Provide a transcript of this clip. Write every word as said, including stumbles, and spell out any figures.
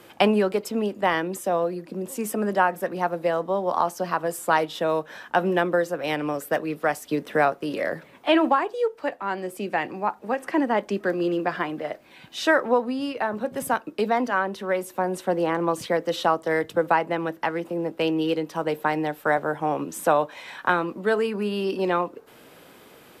and you'll get to meet them. So you can see some of the dogs that we have available. We'll also have a slideshow of numbers of animals that we've rescued throughout the year. And why do you put on this event? What's kind of that deeper meaning behind it? Sure. Well, we um, put this event on to raise funds for the animals here at the shelter, to provide them with everything that they need until they find their forever home. So um, really, we, you know,